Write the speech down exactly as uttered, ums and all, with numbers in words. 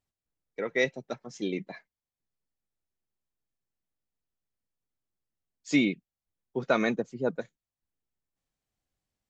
Creo que esta está facilita. Sí, justamente, fíjate.